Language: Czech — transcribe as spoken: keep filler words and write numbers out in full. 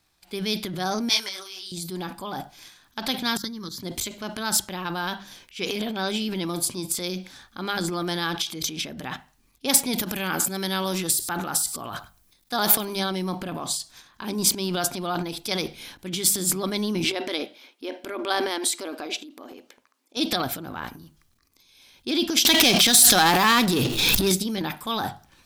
David velmi miluje jízdu na kole a tak nás ani moc nepřekvapila zpráva, že Irena leží v nemocnici a má zlomená čtyři žebra. Jasně to pro nás znamenalo, že spadla z kola. Telefon měla mimo provoz a ani jsme jí vlastně volat nechtěli, protože se zlomenými žebry je problémem skoro každý pohyb. I telefonování. Jelikož také často a rádi jezdíme na kole,